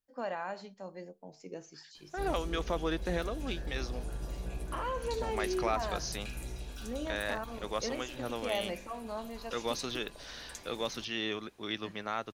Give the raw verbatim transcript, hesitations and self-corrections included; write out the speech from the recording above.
coragem, talvez eu consiga assistir. Ah, o meu favorito é Halloween mesmo. Ah, é o mais clássico assim. Nem é, eu gosto eu muito de Halloween. É, mas só o nome eu já eu gosto de, eu gosto de o Iluminado